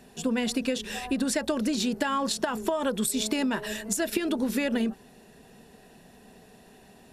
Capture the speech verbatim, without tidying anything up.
domésticas e do setor digital está fora do sistema, desafiando o governo em